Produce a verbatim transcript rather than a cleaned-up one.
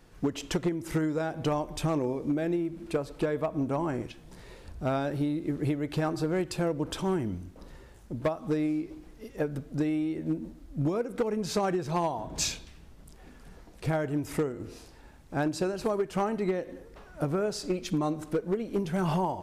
which took him through that dark tunnel. Many just gave up and died. Uh, he, he recounts a very terrible time. But the, uh, the Word of God inside his heart carried him through. And so that's why we're trying to get a verse each month, but really into our heart.